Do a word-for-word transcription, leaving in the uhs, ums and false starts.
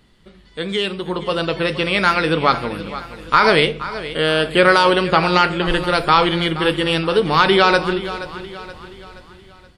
எங்கே இருந்து கொடுப்பது என்ற பிரச்சனையை நாங்கள் எதிர்பார்க்க வேண்டும். ஆகவே கேரளாவிலும் தமிழ்நாட்டிலும் இருக்கிற காவிரி நீர் பிரச்சனை என்பது மாரி காலத்தில்